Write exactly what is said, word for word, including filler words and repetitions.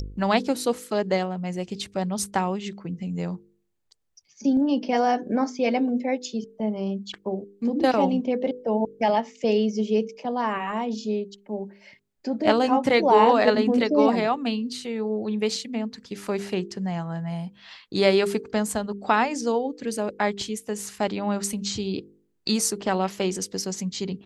Não é que eu sou fã dela, mas é que, tipo, é nostálgico, entendeu? Sim, é que ela. Nossa, e ela é muito artista, né? Tipo, tudo que ela Então, interpretou, que ela fez, o jeito que ela age, tipo, tudo é ela entregou, calculado, ela muito entregou real. realmente o investimento que foi feito nela, né? E aí eu fico pensando quais outros a- artistas fariam eu sentir isso que ela fez as pessoas sentirem.